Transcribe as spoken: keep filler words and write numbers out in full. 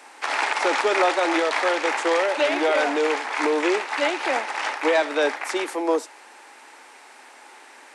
So good luck on your further tour Thank and your you. new movie. Thank you. We have the Tea for Most